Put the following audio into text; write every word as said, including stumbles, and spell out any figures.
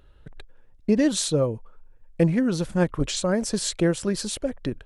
It is so, and here is a fact which science has scarcely suspected.